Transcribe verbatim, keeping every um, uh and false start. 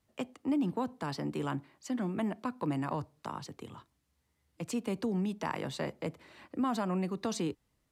Että ne niin kuin ottaa sen tilan, sen on mennä, pakko mennä ottaa se tila. Että siitä ei tule mitään, jos se, että mä oon saanut niin kuin tosi